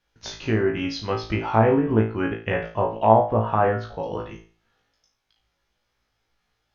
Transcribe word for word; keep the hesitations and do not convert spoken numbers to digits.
securities must be highly liquid and of the highest quality.